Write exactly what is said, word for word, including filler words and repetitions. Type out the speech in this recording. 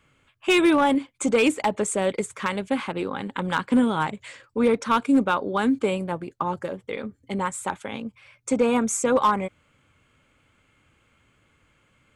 Hey everyone, today's episode is kind of a heavy one, I'm not gonna lie. We are talking about one thing that we all go through, and that's suffering. Today I'm so honored